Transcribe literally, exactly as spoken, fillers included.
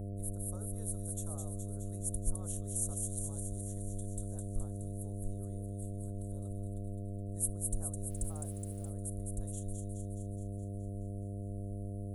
If the phobias of the child were at least partially such as might be attributed to that primeval period of human development, this would tally entirely with our expectations.